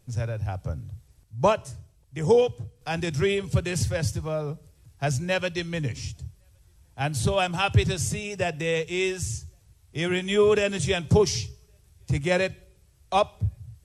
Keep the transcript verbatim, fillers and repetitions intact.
that had happened. But the hope and the dream for this festival has never diminished. And so I'm happy to see that there is a renewed energy and push to get it up